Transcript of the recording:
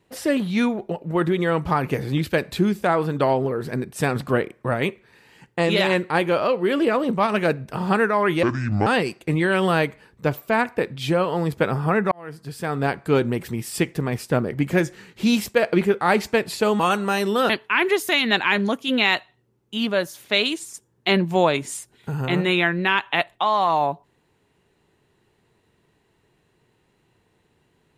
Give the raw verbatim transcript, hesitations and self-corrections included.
Let's say you were doing your own podcast and you spent two thousand dollars and it sounds great, right? And yeah. then I go, oh, really? I only bought like a one hundred dollars Yeti mic. And you're like, the fact that Joe only spent one hundred dollars to sound that good makes me sick to my stomach because he spent because I spent so much on my look. I'm just saying that I'm looking at Eva's face and voice, uh-huh. and they are not at all